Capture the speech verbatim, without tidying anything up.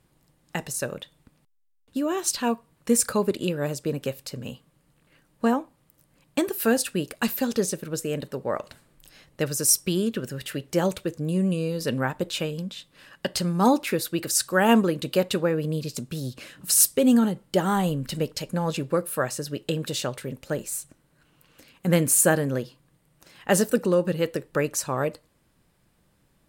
episode. You asked how this COVID era has been a gift to me. Well, in the first week, I felt as if it was the end of the world. There was a speed with which we dealt with new news and rapid change, a tumultuous week of scrambling to get to where we needed to be, of spinning on a dime to make technology work for us as we aimed to shelter in place. And then suddenly, as if the globe had hit the brakes hard,